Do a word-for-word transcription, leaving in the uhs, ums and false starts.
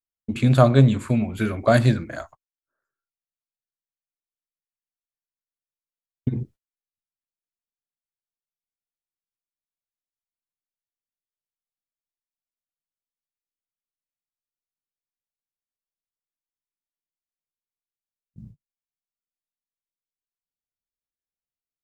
你平常跟你父母这种关系怎么样？嗯